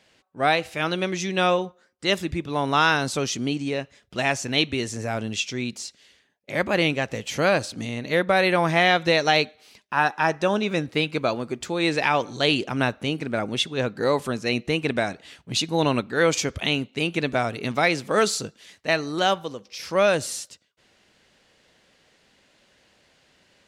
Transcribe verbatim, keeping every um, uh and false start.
right? Family members you know, definitely people online, social media, blasting their business out in the streets. Everybody ain't got that trust, man. Everybody don't have that. Like, I, I don't even think about when Katoya's out late. I'm not thinking about it. When she with her girlfriends, I ain't thinking about it. When she going on a girls trip, I ain't thinking about it. And vice versa. That level of trust.